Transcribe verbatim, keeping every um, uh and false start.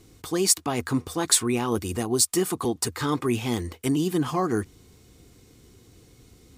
placed by a complex reality that was difficult to comprehend and even harder